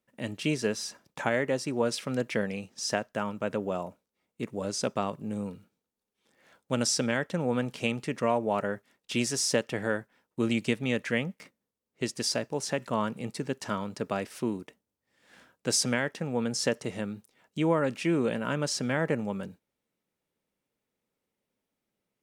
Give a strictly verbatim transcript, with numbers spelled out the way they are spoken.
And Jesus, tired as he was from the journey, sat down by the well. It was about noon. When a Samaritan woman came to draw water, Jesus said to her, "Will you give me a drink?" His disciples had gone into the town to buy food. The Samaritan woman said to him, "You are a Jew, and I'm a Samaritan woman.